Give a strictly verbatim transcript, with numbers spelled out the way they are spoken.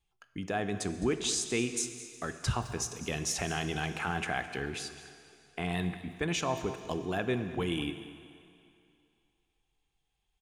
We dive into which states are toughest against ten ninety-nine contractors, and we finish off with eleven ways